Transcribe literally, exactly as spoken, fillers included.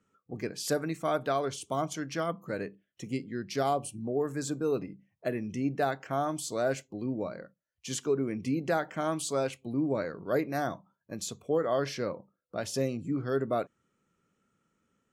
We'll get a seventy-five dollars sponsored job credit to get your jobs more visibility at Indeed.com slash Blue Wire. Just go to Indeed.com slash Blue Wire right now and support our show by saying you heard about